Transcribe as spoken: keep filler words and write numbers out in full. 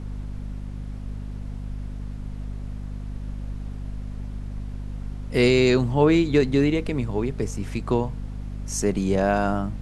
Eh, un hobby, yo, yo diría que mi hobby específico sería